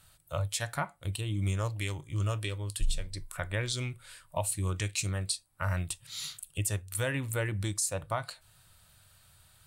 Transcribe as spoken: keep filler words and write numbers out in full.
uh, checker. Okay, you may not be able, you will not be able to check the plagiarism of your document, and it's a very very big setback.